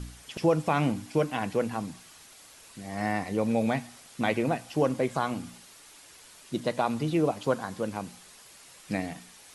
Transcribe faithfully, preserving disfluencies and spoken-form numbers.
ชวนฟังชวนอ่านชวนทำนะโยมงงไหมหมายถึงว่าชวนไปฟังกิจกรรมที่ชื่อว่าชวนอ่านชวนทำนะ